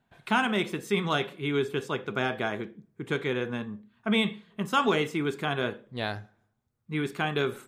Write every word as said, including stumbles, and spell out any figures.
It kind of makes it seem like he was just like the bad guy who who took it and then... I mean, in some ways he was kind of... Yeah. He was kind of